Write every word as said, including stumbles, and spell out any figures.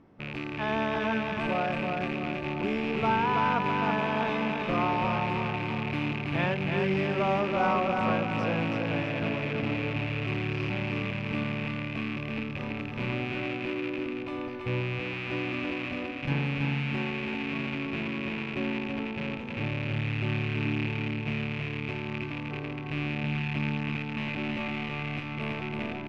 and play. We laugh and cry, and we love our friends and